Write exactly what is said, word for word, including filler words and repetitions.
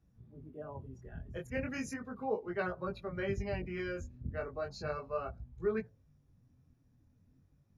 we could get all these guys. It's going to be super cool. We got a bunch of amazing ideas. We got a bunch of uh, really